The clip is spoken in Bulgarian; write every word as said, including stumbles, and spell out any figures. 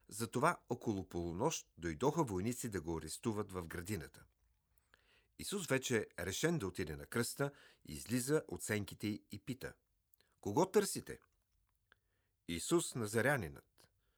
Затова около полунощ дойдоха войници да го арестуват в градината. Исус вече решен да отиде на кръста, излиза от сенките и пита: „Кого търсите?“ Исус Назарянинът.